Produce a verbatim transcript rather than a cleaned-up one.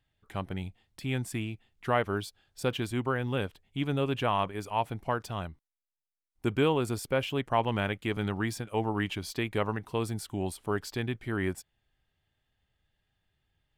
company, T N C, drivers, such as Uber and Lyft, even though the job is often part-time. The bill is especially problematic given the recent overreach of state government closing schools for extended periods